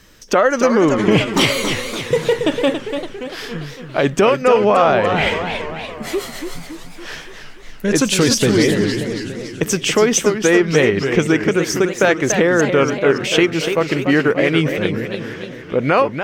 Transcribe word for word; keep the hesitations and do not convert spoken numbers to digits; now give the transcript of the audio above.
Start of the movie. I don't I know don't why. Know why. It's, it's a choice they made. It's a choice it's a that they made because they could have slicked back his hair or, done, or shaved his fucking beard or anything. But nope.